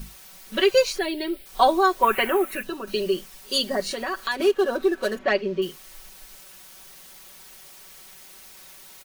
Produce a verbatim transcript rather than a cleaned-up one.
British సైన్యం ఔవా కోటను చుట్టుముట్టింది. ఈ ఘర్షణ అనేక రోజులు కొనసాగింది.